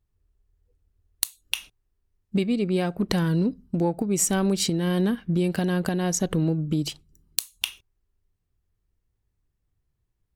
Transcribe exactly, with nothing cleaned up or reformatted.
bibiri byakutaano bw'okubisaamu kinaana byenkanankana asatu mu bbiri.